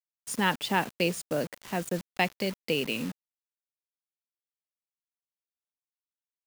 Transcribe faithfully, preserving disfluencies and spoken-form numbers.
Snapchat, Facebook has affected dating.